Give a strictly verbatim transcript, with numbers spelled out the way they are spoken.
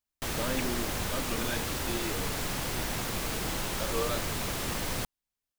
Quand il nous, quand on a quitté, euh, alors là,